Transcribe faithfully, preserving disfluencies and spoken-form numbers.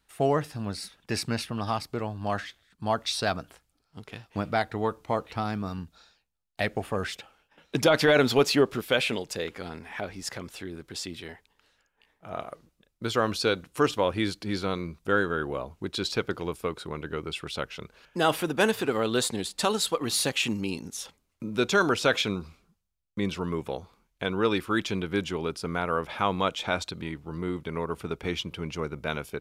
fourth and was dismissed from the hospital March March seventh. Okay. Went back to work part-time um, April first. Doctor Adams, what's your professional take on how he's come through the procedure? Uh, Mister Armstead, first of all, he's he's done very, very well, which is typical of folks who undergo this resection. Now, for the benefit of our listeners, tell us what resection means. The term resection means removal. And really, for each individual, it's a matter of how much has to be removed in order for the patient to enjoy the benefit.